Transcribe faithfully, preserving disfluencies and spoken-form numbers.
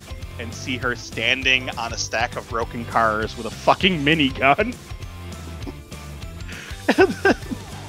and see her standing on a stack of broken cars with a fucking minigun. And then